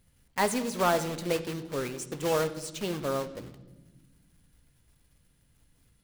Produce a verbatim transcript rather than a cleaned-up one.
As he was rising to make inquiries, the door of his chamber opened.